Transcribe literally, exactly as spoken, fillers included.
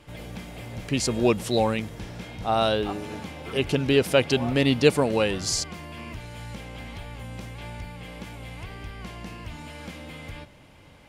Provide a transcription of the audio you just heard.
piece of wood flooring. Uh, it can be affected in many different ways.